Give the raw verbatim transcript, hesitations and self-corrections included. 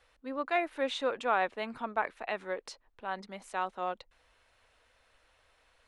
We will go for a short drive, then come back for Everett, planned Miss Southard.